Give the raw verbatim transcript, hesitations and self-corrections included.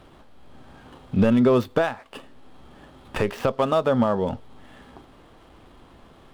Then it goes back, picks up another marble,